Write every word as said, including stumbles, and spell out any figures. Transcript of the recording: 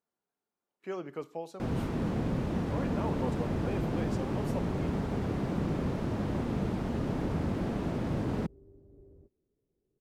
Purely because Paul said, alright, now we're going to play for play, so don't stop me.